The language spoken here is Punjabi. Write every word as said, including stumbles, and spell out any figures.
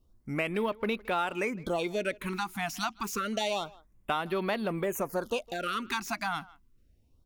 ਮੈਨੂੰ ਆਪਣੀ ਕਾਰ ਲਈ ਡਰਾਈਵਰ ਰੱਖਣ ਦਾ ਫੈਸਲਾ ਪਸੰਦ ਆਇਆ ਤਾਂ ਜੋ ਮੈਂ ਲੰਬੇ ਸਫ਼ਰ 'ਤੇ ਆਰਾਮ ਕਰ ਸਕਾਂ।